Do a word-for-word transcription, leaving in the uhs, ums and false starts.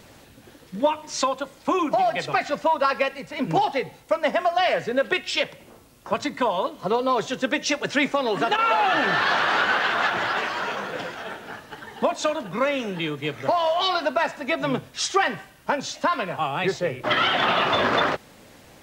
What sort of food do you Oh, it's special them? food I get. It's imported mm. from the Himalayas in a big ship. What's it called? I don't know. It's just a big ship with three funnels. No! What sort of grain do you give them? Oh, all of the best to give them mm. strength and stamina. Oh, I see. see.